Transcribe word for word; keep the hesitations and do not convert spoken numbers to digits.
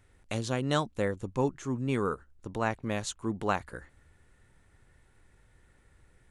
As I knelt there, the boat drew nearer, the black mass grew blacker.